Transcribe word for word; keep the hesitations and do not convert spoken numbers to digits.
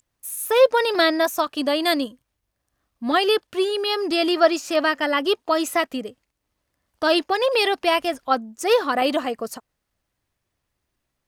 साँच्चै पनि मान्न सकिँदैन नि! मैले प्रिमियम डेलिभरी सेवाका लागि पैसा तिरेँ, तैपनि मेरो प्याकेज अझै हराइरहेको छ!